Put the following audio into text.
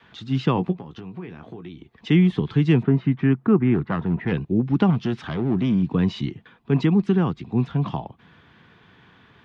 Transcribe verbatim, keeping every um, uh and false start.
其绩效不保证未来获利，且与所推荐分析之个别有价证券无不当之财务利益关系。本节目资料仅供参考。